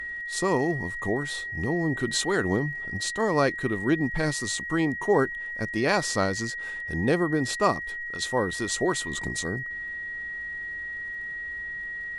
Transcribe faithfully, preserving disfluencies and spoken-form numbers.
So, of course, no one could swear to him, and Starlight could have ridden past the Supreme Court at the ass sizes and never been stopped, as far as this horse was concerned.